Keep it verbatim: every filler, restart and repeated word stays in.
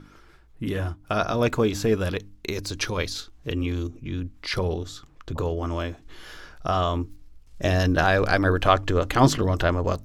Yeah, I, I like how you say that it, it's a choice, and you you chose to go one way. Um, and I, I remember talking to a counselor one time about